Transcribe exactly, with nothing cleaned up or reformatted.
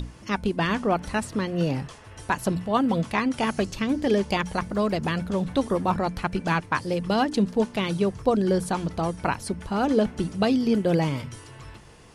អភិបាលរដ្ឋ Tasmania បកសម្ព័ន្ធបង្កើនការប្រឆាំងទៅលើការផ្លាស់ប្ដូរដែលបានគ្រោងទុករបស់រដ្ឋាភិបាលបក Labor ចំពោះការយកពន្ធលើសម្បត្តិប្រាក់ Super លើសពីបីលានដុល្លារ